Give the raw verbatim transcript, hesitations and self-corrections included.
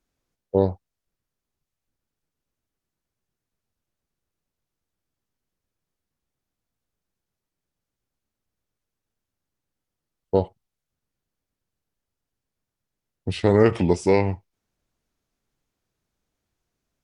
اه. صح. مش هنخلص اه.